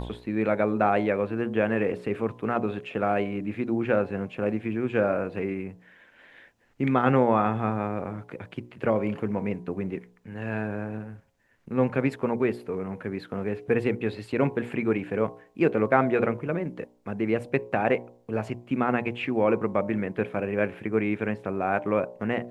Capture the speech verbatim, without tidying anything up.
sostituire la caldaia, cose del genere, e sei fortunato se ce l'hai di fiducia, se non ce l'hai di fiducia sei in mano a, a- a chi ti trovi in quel momento. Quindi eh, non capiscono questo, non capiscono che per esempio se si rompe il frigorifero, io te lo cambio tranquillamente, ma devi aspettare la settimana che ci vuole probabilmente per far arrivare il frigorifero, installarlo. eh. Non è